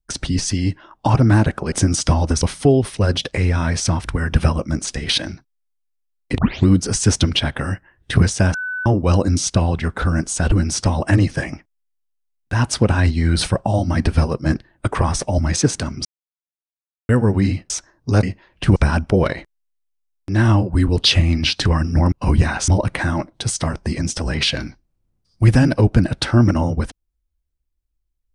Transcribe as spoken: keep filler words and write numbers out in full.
P C automatically it's installed as a full-fledged A I software development station. It includes a system checker to assess how well installed your current set to install anything. That's what I use for all my development across all my systems. Where were we? Led to a bad boy. Now we will change to our normal O S account to start the installation. We then open a terminal with